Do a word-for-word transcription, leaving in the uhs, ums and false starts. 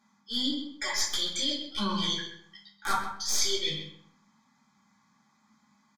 y casquete en el ábside.